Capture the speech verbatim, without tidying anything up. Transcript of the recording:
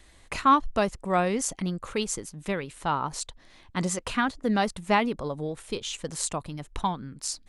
Carp both grows and increases very fast, and is accounted the most valuable of all fish for the stocking of ponds.